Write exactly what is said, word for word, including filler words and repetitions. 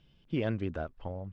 He envied that poem.